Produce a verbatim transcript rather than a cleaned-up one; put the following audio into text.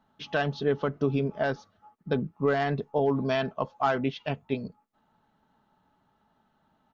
Times referred to him as "the grand old man of Irish acting".